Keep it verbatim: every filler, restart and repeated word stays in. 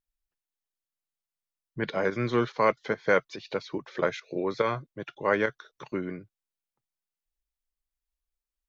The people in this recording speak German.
Mit Eisensulfat verfärbt sich das Hutfleisch rosa, mit Guaiac grün.